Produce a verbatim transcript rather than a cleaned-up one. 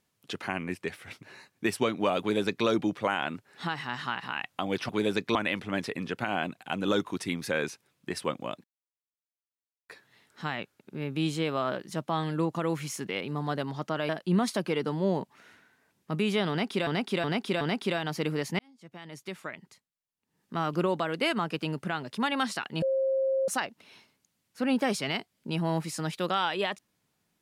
Japan is different. This won't work. Well, there's a global plan. Hi, hi, hi, hi. And we're trying, well, there's a plan to implement it in Japan, and the local team says, this won't work. はい。ビージェー はジャパンローカルオフィスで今までも働いていましたけれども、まあ、ビージェー のね、嫌いね、嫌いね、嫌いね、嫌いなセリフですね。Japan is different. まあ、グローバルでマーケティングプランが決まりました。日本さい。それに対してね、日本オフィスの人が、いや、